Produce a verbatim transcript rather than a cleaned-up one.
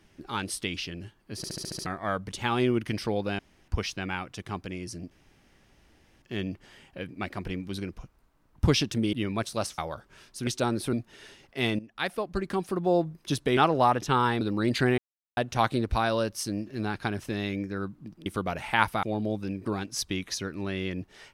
on station. Our, our battalion would control them, push them out to companies, and and uh, my company was going to pu- push it to me, you know, much less power. So based on this one, and I felt pretty comfortable, just based, not a lot of time, the Marine training, talking to pilots and, and that kind of thing. They're for about a half hour formal than grunt speak, certainly, and